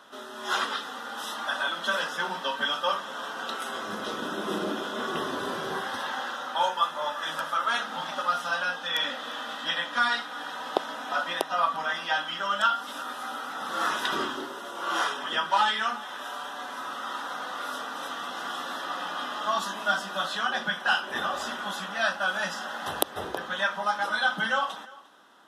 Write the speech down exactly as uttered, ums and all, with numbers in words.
En la lucha del segundo pelotón, Bowman con Christopher Bell. Un poquito más adelante viene Kai. También estaba por ahí Almirola, William Byron. Todos en una situación expectante, ¿no? Sin posibilidades tal vez de pelear por la carrera, pero